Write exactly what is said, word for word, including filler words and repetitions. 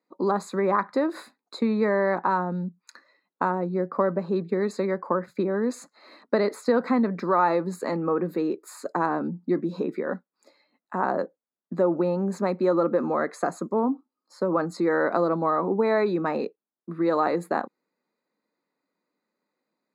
less reactive to your um, uh, your core behaviors or your core fears, but it still kind of drives and motivates um, your behavior. Uh, the wings might be a little bit more accessible. So once you're a little more aware, you might realize that